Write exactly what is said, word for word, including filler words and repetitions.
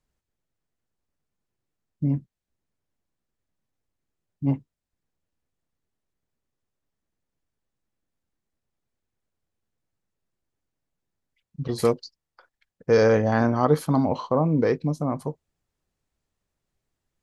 مم. مم. بالظبط. آه، يعني أنا عارف، أنا مؤخرا بقيت مثلا أفكر